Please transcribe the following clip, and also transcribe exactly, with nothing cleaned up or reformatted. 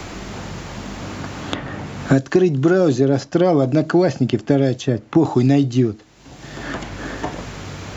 Открыть браузер Астрал, Одноклассники, вторая часть. Похуй, найдет.